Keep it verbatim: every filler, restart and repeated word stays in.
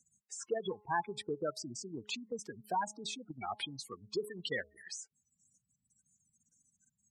Schedule package pickups and see the cheapest and fastest shipping options from different carriers.